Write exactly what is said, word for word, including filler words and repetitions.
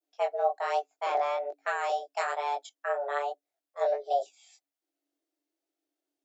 cefnogaeth, felen, cae, garej, angau, ymhlith.